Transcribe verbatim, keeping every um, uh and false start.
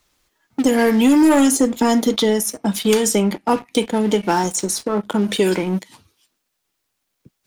There are numerous advantages of using optical devices for computing.